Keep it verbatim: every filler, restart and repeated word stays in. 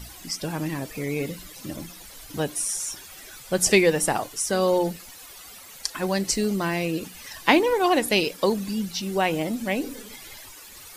You still haven't had a period? No. Let's let's figure this out. So I went to my, I never know how to say it, O B G Y N, right?